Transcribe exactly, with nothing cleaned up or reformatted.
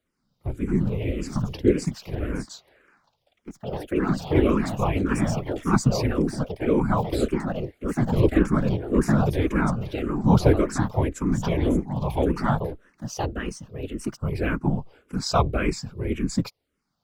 Hopefully this video is comfortable to six kilohertz. I will explain this as simple processing, but it all helps. If I look into it, also the data, also got some points on the general or the whole track. The sub-bass at region six. For example, the sub-bass at region six.